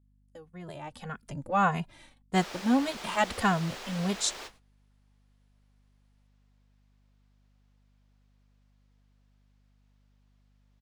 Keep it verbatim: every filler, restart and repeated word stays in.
though really I cannot think why, that the moment had come in which